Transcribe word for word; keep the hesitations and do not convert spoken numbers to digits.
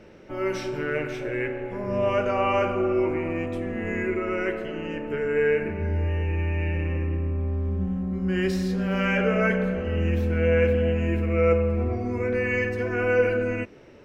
Ne cherchez pas la nourriture qui périt, mais celle qui fait vivre pour l'éternité.